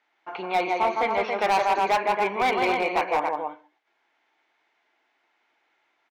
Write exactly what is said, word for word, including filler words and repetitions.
Makina izan zen euskaraz irakurri nuen lehenetakoa.